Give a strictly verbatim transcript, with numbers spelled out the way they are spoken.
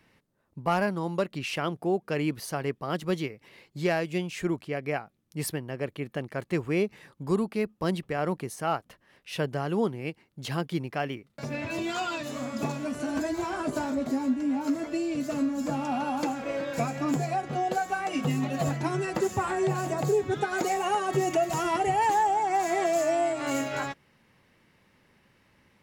बारह नवंबर की शाम को करीब साढ़े पाँच बजे ये आयोजन शुरू किया गया, जिसमें नगर कीर्तन करते हुए गुरु के पंज प्यारों के साथ श्रद्धालुओं ने झांकी निकाली।